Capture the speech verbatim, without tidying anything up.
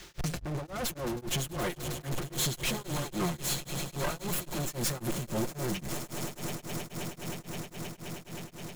And the last value, which is white, and produces pure white noise, where all frequencies have the equal energy.